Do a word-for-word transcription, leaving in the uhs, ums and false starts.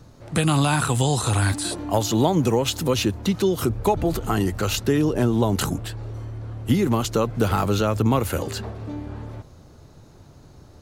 ben aan lage wal geraakt. Als landdrost was je titel gekoppeld aan je kasteel en landgoed. Hier was dat de havezate Marveld.